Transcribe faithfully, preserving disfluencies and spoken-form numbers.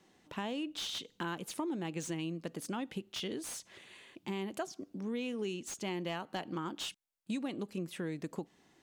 page. Uh, it's from a magazine, but there's no pictures, and it doesn't really stand out that much. You went looking through the cook